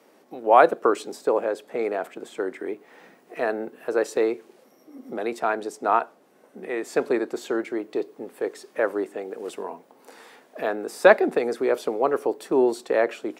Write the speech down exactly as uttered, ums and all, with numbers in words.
why the person still has pain after the surgery. And as I say, many times it's not, it's simply that the surgery didn't fix everything that was wrong. And the second thing is we have some wonderful tools to actually